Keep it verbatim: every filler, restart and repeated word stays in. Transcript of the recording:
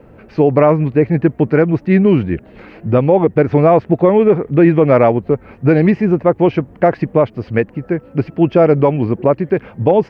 съобразно техните потребности и нужди. Да мога персонал спокойно да, да идва на работа, да не мисли за това какво ще, как си плаща сметките, да си получава редовно заплатите, болницата